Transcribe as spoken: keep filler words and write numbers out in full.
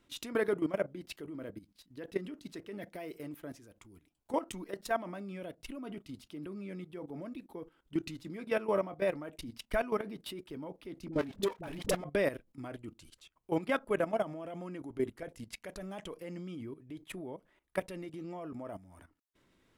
Chitimbrega dwe mar abich ka dwe mar abich. Jatend jotich e Kenya kae en Francis Atwoli. Kotu e chama mang'iyo ratiro ma jotich kendo ng'iyo ni jogo mondiko jotich miyo gi alwora maber mar tich kaluwore gi chike ma oketi marito arita maber mar jotich. Onge akweda mora mora monego bed kar tich kata ng'ato en miyo, dichuo kata nigi ng'ol mora mora.